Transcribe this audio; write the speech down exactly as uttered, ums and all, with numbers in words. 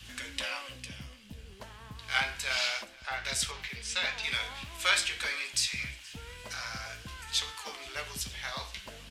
go down and down. And, uh, and as Hawkins said, you know, first you're going into, uh, shall we call them levels of hell,